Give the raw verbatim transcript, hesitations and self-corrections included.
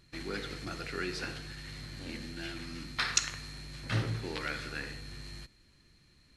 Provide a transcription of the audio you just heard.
He works with Mother Teresa in um, the poor over there.